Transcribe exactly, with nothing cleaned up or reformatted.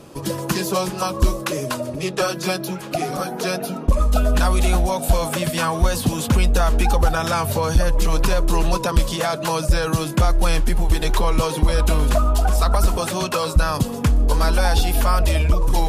This was not okay. Need a jet to K, a jet to K. Now we didn't work for Vivian Westwood. Sprinter, pick up an alarm for Hetro. Tell promoter, make it add more zeros. Back when people with the call us weirdos. Sakwa supposed hold us down, but my lawyer, she found a loophole.